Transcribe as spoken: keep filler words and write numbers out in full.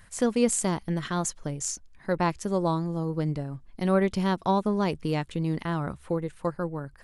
Sylvia sat in the houseplace, her back to the long, low window, in order to have all the light the afternoon hour afforded for her work.